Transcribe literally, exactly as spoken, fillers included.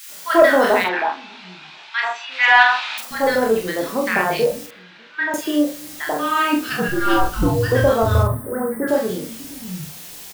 ꯍꯣꯠꯅꯕ ꯍꯥꯏꯕ ꯃꯁꯤꯗ ꯍꯣꯠꯅꯕꯒꯤ ꯃꯊꯧ ꯇꯥꯗꯦ ꯃꯁꯤ ꯇꯉꯥꯏ ꯐꯗꯅ ꯇꯧꯒꯗꯕ ꯑꯃ ꯑꯣꯏꯒꯗꯕꯅꯤ